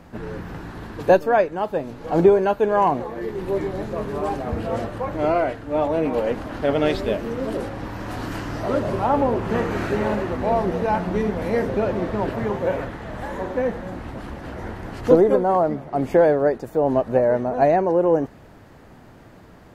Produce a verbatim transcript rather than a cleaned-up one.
That's right, nothing. I'm doing nothing wrong. Alright, well anyway, have a nice day. Listen, I'm going to take you down to the barber shop and give him a haircut and he's going to feel better. Okay? So even though I'm, I'm sure I have a right to film up there, I'm, I am a little... In